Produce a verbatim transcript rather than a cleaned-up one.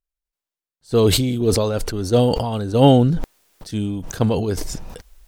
So he was all left to his own on his own to come up with